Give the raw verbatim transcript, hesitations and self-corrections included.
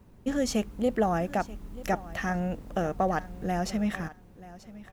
นี่คือเช็คเรียบร้อยกับกับทางเอ่อประวัติแล้วใช่ไหมคะ